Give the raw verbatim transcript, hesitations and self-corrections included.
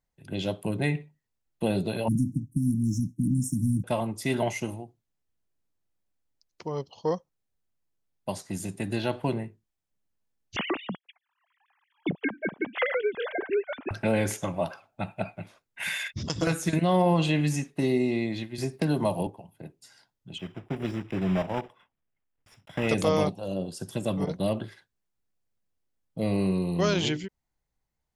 Les Japonais, ouais, d'ailleurs, quarante longs chevaux, Pour- Pourquoi? parce qu'ils étaient des Japonais. Ouais, ça va. Ouais, sinon, j'ai visité, j'ai visité le Maroc, en fait. J'ai beaucoup visité le Maroc. C'est T'as très pas... abordable, c'est très Ouais, abordable. ouais, j'ai Euh, vu.